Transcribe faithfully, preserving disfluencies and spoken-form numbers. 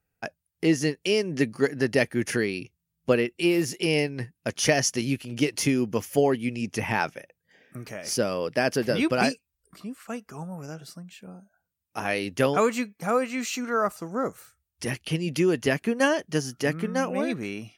isn't in the the Deku Tree, but it is in a chest that you can get to before you need to have it. Okay. So that's what it does. But beat, I can you fight Goma without a slingshot? I don't. How would you? How would you shoot her off the roof? De- can you do a Deku Nut? Does a Deku Nut work? Maybe.